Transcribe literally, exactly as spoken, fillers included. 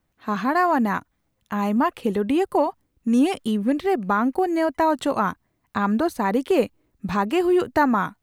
ᱦᱟᱦᱟᱲᱟᱣᱟᱱᱟᱜ ! ᱟᱭᱢᱟ ᱠᱷᱮᱞᱳᱰᱤᱭᱟᱹ ᱠᱚ ᱱᱤᱭᱟᱹ ᱤᱵᱷᱮᱱᱴ ᱨᱮ ᱵᱟᱝ ᱠᱚ ᱱᱮᱣᱛᱟ ᱚᱪᱚᱜᱼᱟ ᱾ ᱟᱢ ᱫᱚ ᱥᱟᱹᱨᱤᱜᱮ ᱵᱷᱟᱜᱮ ᱦᱩᱭᱩᱜ ᱛᱟᱢᱟ !